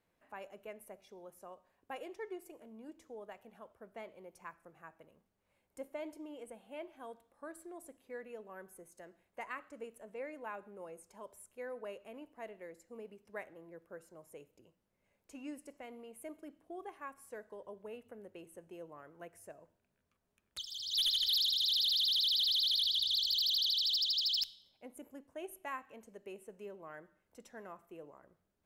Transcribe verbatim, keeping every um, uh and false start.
fight against sexual assault by introducing a new tool that can help prevent an attack from happening. Defend Me is a handheld personal security alarm system that activates a very loud noise to help scare away any predators who may be threatening your personal safety. To use Defend Me, simply pull the half circle away from the base of the alarm, like so. And simply place back into the base of the alarm to turn off the alarm.